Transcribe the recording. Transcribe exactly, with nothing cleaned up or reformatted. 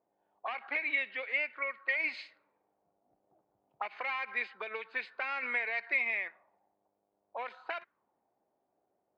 और फिर ये जो एक करोड़ तेईस अफराद इस बलूचिस्तान में रहते हैं और सब